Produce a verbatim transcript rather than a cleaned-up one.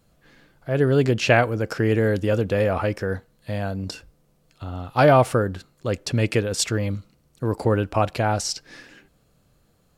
I had a really good chat with a creator the other day, a hiker, and uh, I offered like to make it a stream, a recorded podcast.